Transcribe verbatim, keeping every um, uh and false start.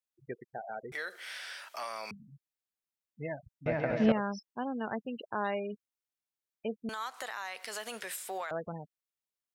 get the cat out of here. Um, yeah. Yeah. Yeah. I don't know. I think I, it's not that I, because I think before, like when I